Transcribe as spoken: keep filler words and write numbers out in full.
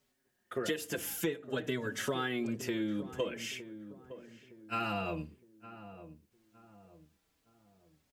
Correct. Just to fit what they were trying to push. Um,